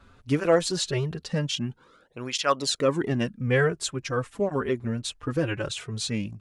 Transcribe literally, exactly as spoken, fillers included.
Give it our sustained attention, and we shall discover in it merits which our former ignorance prevented us from seeing.